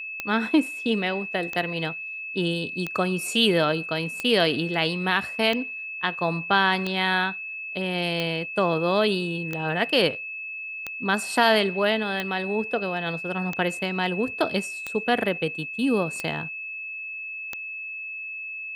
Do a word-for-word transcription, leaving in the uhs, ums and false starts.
Ay, sí, me gusta el término. Y y coincido y coincido, y la imagen acompaña, eh, todo, y la verdad que más allá del bueno o del mal gusto, que bueno, a nosotros nos parece de mal gusto, es súper repetitivo, o sea,